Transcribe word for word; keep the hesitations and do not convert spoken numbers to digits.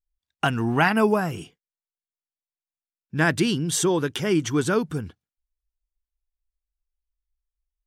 and ran away. Nadim saw the cage was open.